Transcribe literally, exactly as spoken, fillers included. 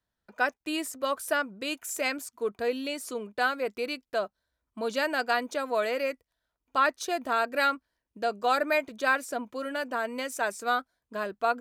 म्हाका तीस बॉक्सां बिग सॅम्स गोठयल्लीं सुंगटां व्यतिरीक्त म्हज्या नगांच्या वळेरेंत पांचशें धा ग्राम द गॉरमेट जार संपूर्ण धान्य सासवां घालपाक